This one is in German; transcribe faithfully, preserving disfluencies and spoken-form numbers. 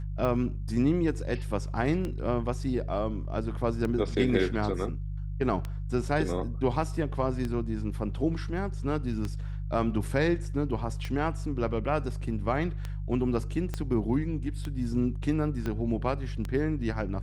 ähm, sie nehmen jetzt etwas ein, äh, was sie, ähm, also quasi damit das gegen hilft, Schmerzen. So, ne? Genau. Das heißt, genau. du hast ja quasi so diesen Phantomschmerz, ne, dieses, ähm, du fällst, ne, du hast Schmerzen, bla bla bla, das Kind weint und um das Kind zu beruhigen, gibst du diesen Kindern diese homöopathischen Pillen, die halt nach